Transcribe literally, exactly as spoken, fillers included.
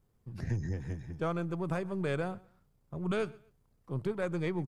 Cho nên tôi mới thấy vấn đề đó không có được. Còn trước đây tôi nghĩ một